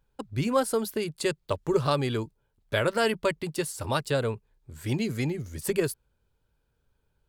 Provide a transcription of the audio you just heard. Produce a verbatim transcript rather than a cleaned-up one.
బీమా సంస్థ ఇచ్చే తప్పుడు హామీలు, పెడదారి పట్టించే సమాచారం విని విని విసుగేస్తోంది.